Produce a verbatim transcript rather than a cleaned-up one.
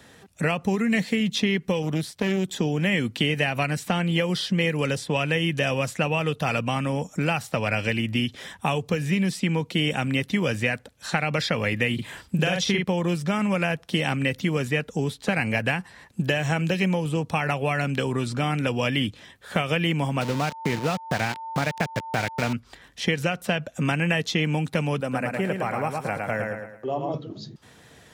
راپورونه ښیي چې په وروستیو څو اونیو کې د افغانستان یو شمېر ولسوالۍ د وسلوالو طالبانو لاسته ورغلي دي او په ځینو سیمو کې امنیتي وضعیت خراب شوی دی. دا چې په روزګان ولایت کې امنیتي وضعیت اوس څنګه ده، د همدغه موضوع په اړه غواړم د روزګان لوالي ښاغلي محمد عمر شیرزاد سره مرکه ترسره کړم. شیرزاد صاحب، مننه چې موږ ته مو د مرکې لپاره وخت راکړ.